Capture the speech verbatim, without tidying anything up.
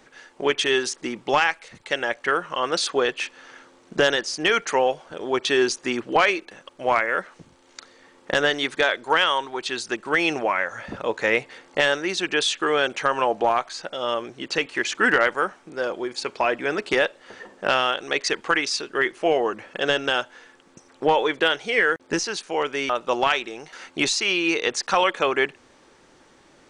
which is the black connector on the switch, then it's neutral, which is the white wire, and then you've got ground, which is the green wire. Okay, and these are just screw-in terminal blocks. Um, you take your screwdriver that we've supplied you in the kit, uh, it makes it pretty straightforward. And then uh, what we've done here, this is for the uh, the lighting. You see it's color-coded.